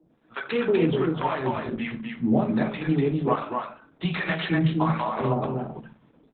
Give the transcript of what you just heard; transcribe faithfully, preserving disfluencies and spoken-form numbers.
The cable is required to be one that can run. Deconnection on allowed.